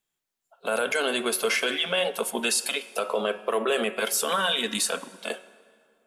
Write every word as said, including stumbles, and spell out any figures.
La ragione di questo scioglimento fu descritta come problemi personali e di salute.